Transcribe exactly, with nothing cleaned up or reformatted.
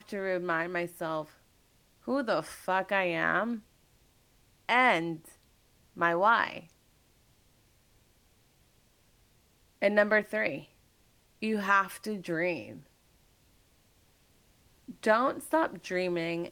to remind myself who the fuck I am and my why. And number three, you have to dream. Don't stop dreaming